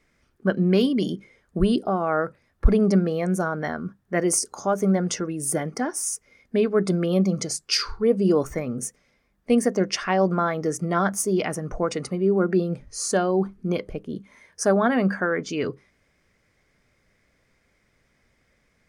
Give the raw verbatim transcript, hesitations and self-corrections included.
But maybe we are putting demands on them that is causing them to resent us. Maybe we're demanding just trivial things, things that their child mind does not see as important. Maybe we're being so nitpicky. So I want to encourage you,